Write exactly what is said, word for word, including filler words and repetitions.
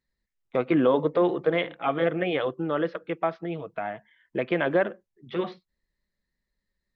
क्योंकि लोग तो उतने अवेयर नहीं है, उतनी नॉलेज सबके पास नहीं होता है। लेकिन अगर जो